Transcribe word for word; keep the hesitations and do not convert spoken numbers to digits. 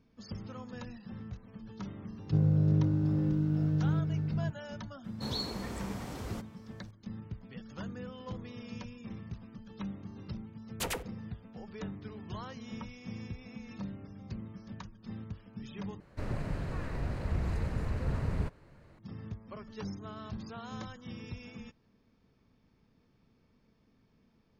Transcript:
Těsná přání.